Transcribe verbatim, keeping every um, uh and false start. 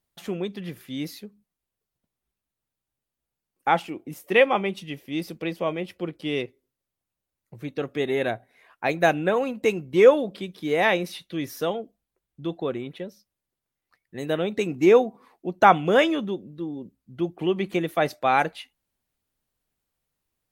Acho muito difícil. Acho extremamente difícil, principalmente porque o Vitor Pereira ainda não entendeu o que, que é a instituição do Corinthians. Ele ainda não entendeu o tamanho do, do, do clube que ele faz parte.